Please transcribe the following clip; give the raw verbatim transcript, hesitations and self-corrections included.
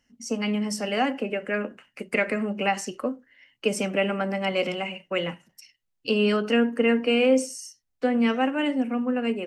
Cien años de soledad, que yo creo que, creo que es un clásico, que siempre lo mandan a leer en las escuelas. Y otro creo que es Doña Bárbara es de Rómulo Gallego.